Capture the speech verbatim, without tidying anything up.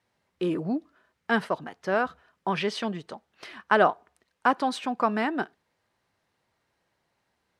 et ou un formateur en gestion du temps. Alors, attention quand même,